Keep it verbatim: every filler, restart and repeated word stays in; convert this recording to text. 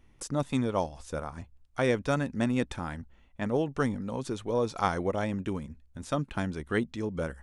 "It's nothing at all," said I. "I have done it many a time, and old Brigham knows as well as I what I am doing, and sometimes a great deal better."